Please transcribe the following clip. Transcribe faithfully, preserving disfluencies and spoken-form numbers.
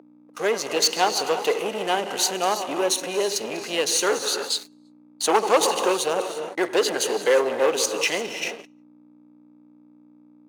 Crazy discounts of up to eighty-nine percent off U S P S and U P S services. So when postage goes up, your business will barely notice the change.